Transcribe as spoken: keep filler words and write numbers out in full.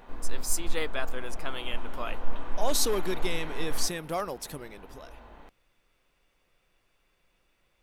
if C J Beathard is coming into play. Also a good game if Sam Darnold's coming into play.